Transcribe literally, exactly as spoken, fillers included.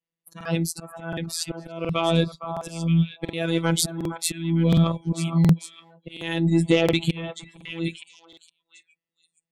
Times, times, you know about it. Um, yeah, they went to, to uh, and his dad became